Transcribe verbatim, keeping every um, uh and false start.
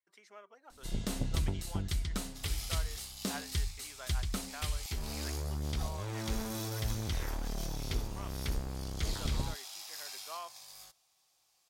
to teach him how to play golf. So he, I mean, he wanted to teach her. So he started out of this, because he was like, I teach Tyler. He's like, he's strong, and everything. So he started teaching her to golf.